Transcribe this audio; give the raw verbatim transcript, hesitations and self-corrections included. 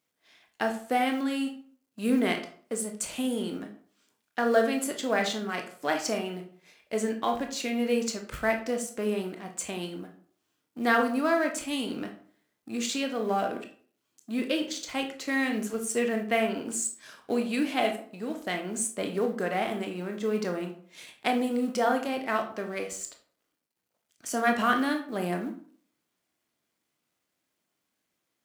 A family unit is a team. A living situation like flatting is an opportunity to practice being a team. Now, when you are a team, you share the load. You each take turns with certain things, or you have your things that you're good at and that you enjoy doing, and then you delegate out the rest. So my partner, Liam,